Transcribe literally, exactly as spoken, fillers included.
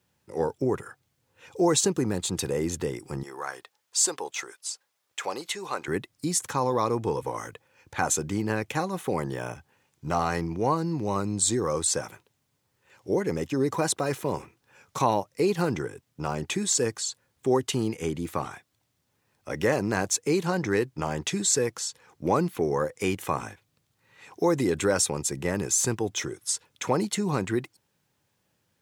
or order. Or simply mention today's date when you write Simple Truths, twenty-two hundred East Colorado Boulevard, Pasadena, California, nine one one zero seven. Or to make your request by phone, call eight hundred, nine two six, one four eight five. Again, that's eight hundred, nine two six, one four eight five. Or the address once again is Simple Truths, twenty-two hundred